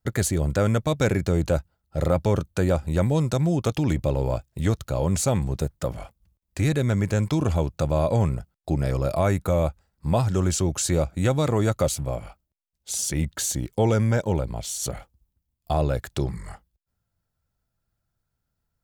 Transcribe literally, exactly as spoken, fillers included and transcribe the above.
Arkesi on täynnä paperitöitä, raportteja ja monta muuta tulipaloa, jotka on sammutettava. Tiedämme, miten turhauttavaa on, kun ei ole aikaa, mahdollisuuksia ja varoja kasvaa. Siksi olemme olemassa. Alektum.